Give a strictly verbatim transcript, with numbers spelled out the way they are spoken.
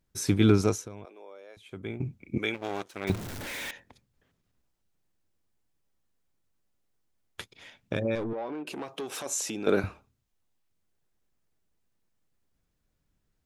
Civilização lá no Oeste é bem, bem boa também. É O Homem que Matou Facínora.